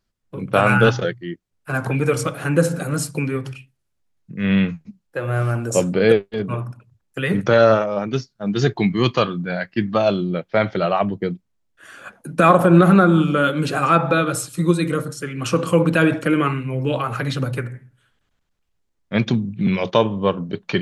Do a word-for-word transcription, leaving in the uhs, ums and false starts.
كنت انا هندسة اكيد. انا كمبيوتر ص... هندسه هندسه كمبيوتر. امم تمام، هندسه. طب ايه ده؟ أكتر. في انت الايه؟ هندسة هندسة كمبيوتر ده اكيد بقى ال- فاهم في الالعاب وكده. تعرف ان احنا ال... مش العاب بقى، بس في جزء جرافيكس. المشروع التخرج بتاعي بيتكلم عن موضوع، عن حاجه شبه كده. انتوا معتبر